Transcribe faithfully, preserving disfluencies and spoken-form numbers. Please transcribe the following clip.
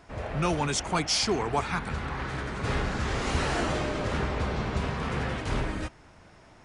No one is quite sure what happened.